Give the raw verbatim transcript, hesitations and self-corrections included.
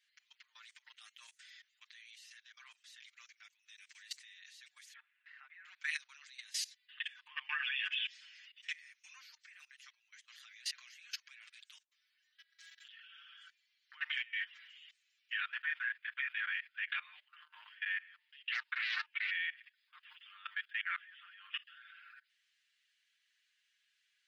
y por lo tanto, Otegi celebró, se libró de una condena por este secuestro. Javier López, buenos días. Hola, buenos días. Eh, ¿Uno supera un hecho como estos, Javier? ¿Se consigue superar del todo? Pues mire, mira, depende, depende de, de cada uno, ¿no? Eh, yo creo que, afortunadamente, y gracias a Dios,